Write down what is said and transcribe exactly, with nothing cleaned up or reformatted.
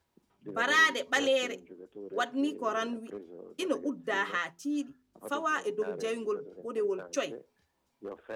baraade ɓaleere waɗni ko ranwi ina udda haa tiiɗi fawa e dow jaygol boɗewol coy